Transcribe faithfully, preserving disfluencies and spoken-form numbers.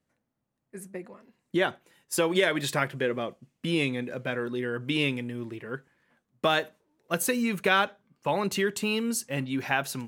is a big one. Yeah. So, yeah, we just talked a bit about being a better leader, being a new leader. But let's say you've got volunteer teams and you have some